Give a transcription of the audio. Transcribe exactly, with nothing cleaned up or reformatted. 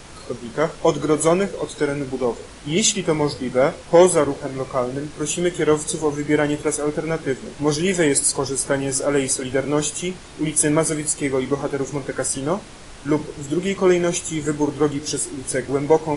chodnikach odgrodzonych od terenu budowy. Jeśli to możliwe, poza ruchem lokalnym prosimy kierowców o wybieranie tras alternatywnych. Możliwe jest skorzystanie z Alei Solidarności, ulicy Mazowieckiego i Bohaterów Monte Cassino lub w drugiej kolejności wybór drogi przez ulicę Głęboką